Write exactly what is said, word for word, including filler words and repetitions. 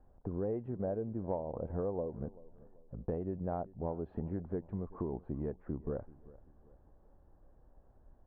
The rage of Madame Duval at her elopement abated not while this injured victim of cruelty yet drew breath.